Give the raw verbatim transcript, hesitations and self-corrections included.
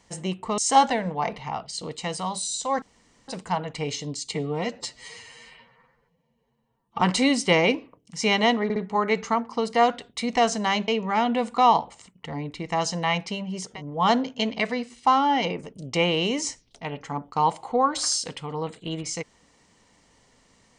the quote, Southern White House, which has all sorts of connotations to it. On Tuesday, C N N reported Trump closed out two thousand nineteen round of golf. During two thousand nineteen, he's won in every five days at a Trump golf course, a total of eighty-six